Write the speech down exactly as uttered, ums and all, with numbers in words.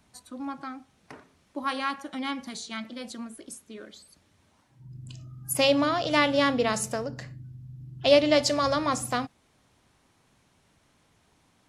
tutulmadan bu hayatı önem taşıyan ilacımızı istiyoruz. S M A ilerleyen bir hastalık. Eğer ilacımı alamazsam